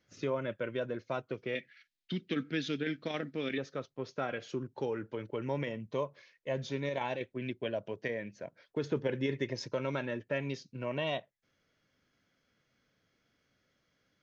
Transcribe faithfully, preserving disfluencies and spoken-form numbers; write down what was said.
per via del fatto che tutto il peso del corpo riesco a spostare sul colpo in quel momento e a generare quindi quella potenza. Questo per dirti che secondo me nel tennis non è